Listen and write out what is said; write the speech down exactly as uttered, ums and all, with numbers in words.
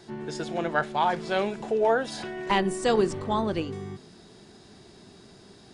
This is one of our five zone cores. And so is quality.